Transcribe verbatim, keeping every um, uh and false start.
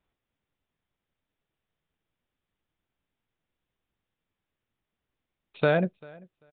Sério?